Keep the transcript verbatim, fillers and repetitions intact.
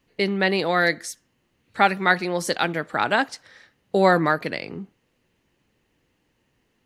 in many orgs, product marketing will sit under product or marketing.